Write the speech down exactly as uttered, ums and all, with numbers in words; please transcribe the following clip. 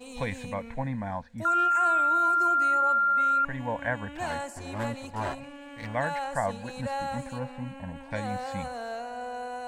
place about twenty miles east, pretty well advertised and learned abroad. A large crowd witnessed the interesting and exciting scene.